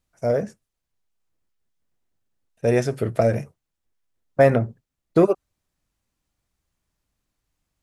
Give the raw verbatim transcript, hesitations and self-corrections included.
¿sabes? Sería súper padre. Bueno, tú,